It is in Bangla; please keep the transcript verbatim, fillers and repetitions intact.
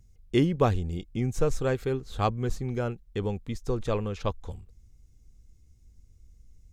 এই বাহিনী ইনসাস রাইফেল, সাবমেশিনগান এবং পিস্তল চালানোয় সক্ষম